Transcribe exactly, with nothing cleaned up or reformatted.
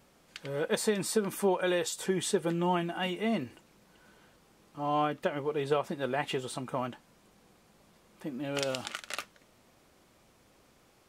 Uh, S N seven four L S two seven nine A N. I don't know what these are. I think they're latches of some kind. I think they're uh,